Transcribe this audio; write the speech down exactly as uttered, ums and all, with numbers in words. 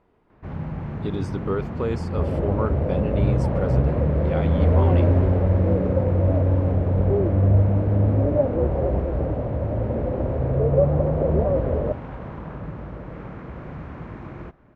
It is the birthplace of former Beninese President Yayi Boni.